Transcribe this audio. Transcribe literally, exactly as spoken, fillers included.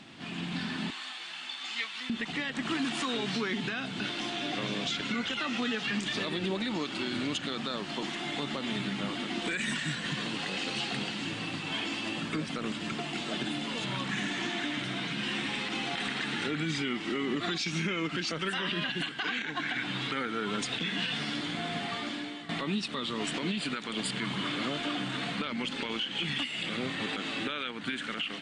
Такая, такое лицо у обоих, да? Ну, у кота более проницательное. А вы не могли бы вот немножко, да, помедленнее, да, вот так? Осторожно. Подожди, он хочет, он хочет другого. Давай, давай, давай. Помните, пожалуйста. Помните, да, пожалуйста, спинку. Ага. Да, может повыше. Ага, вот так. Да, да, вот здесь хорошо.